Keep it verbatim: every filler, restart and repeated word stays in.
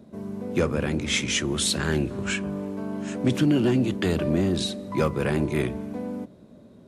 یا به رنگ شیشه و سنگ باشه، میتونه رنگ قرمز یا به رنگ